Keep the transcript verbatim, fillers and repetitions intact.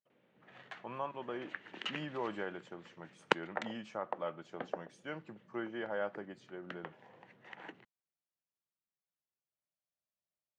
Ondan dolayı iyi bir hocayla çalışmak istiyorum. İyi şartlarda çalışmak istiyorum ki bu projeyi hayata geçirebilelim.